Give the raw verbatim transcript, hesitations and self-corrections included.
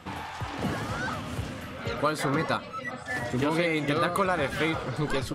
¿Cuál es su meta? Supongo que intentar colar el fake, que es